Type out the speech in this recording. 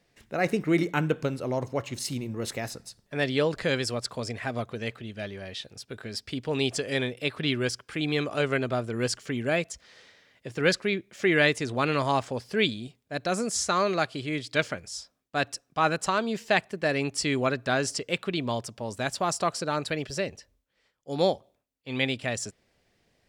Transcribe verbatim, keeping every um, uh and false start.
that I think really underpins a lot of what you've seen in risk assets. And that yield curve is what's causing havoc with equity valuations, because people need to earn an equity risk premium over and above the risk-free rate. If the risk-free rate is one and a half or three, that doesn't sound like a huge difference. But by the time you factor that into what it does to equity multiples, that's why stocks are down twenty percent or more in many cases.